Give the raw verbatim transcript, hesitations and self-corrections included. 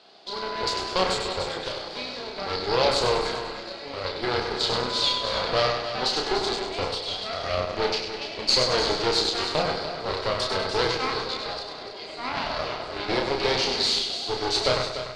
You also uh, hear concerns uh, about Mister Cruz's proposals, uh, which in some ways addresses the time when it comes to immigration. Uh, the implications with respect